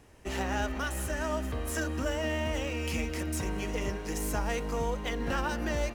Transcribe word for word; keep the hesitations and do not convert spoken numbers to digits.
Have myself to blame. Can't continue in this cycle and not make